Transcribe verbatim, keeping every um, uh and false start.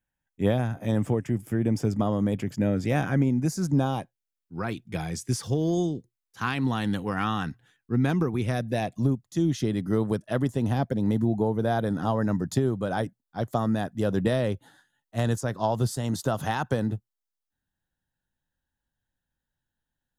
Yeah, and For True Freedom says Mama Matrix knows. Yeah, I mean, this is not right, guys. This whole timeline that we're on. Remember, we had that loop two, Shaded Groove, with everything happening. Maybe we'll go over that in hour number two, but I, I found that the other day, and it's like all the same stuff happened.